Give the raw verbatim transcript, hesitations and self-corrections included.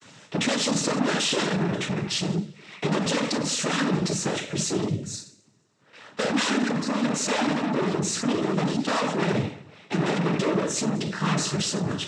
Because of some rational motivation, he objected strongly to such proceedings. But when complaints sounded and breathing sweetly that he gave way, and then would do what seemed to cause her so much